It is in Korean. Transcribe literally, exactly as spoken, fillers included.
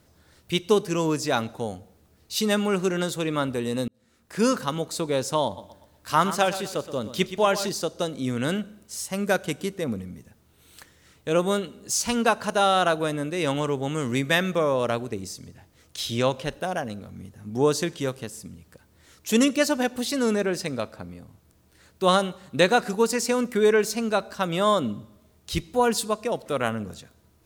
빛도 들어오지 않고 시냇물 흐르는 소리만 들리는 그 감옥 속에서 감사할 수 있었던, 기뻐할 수 있었던 이유는 생각했기 때문입니다. 여러분, 생각하다라고 했는데 영어로 보면 remember라고 되어 있습니다. 기억했다라는 겁니다. 무엇을 기억했습니까? 주님께서 베푸신 은혜를 생각하며 또한 내가 그곳에 세운 교회를 생각하면 기뻐할 수밖에 없더라는 거죠.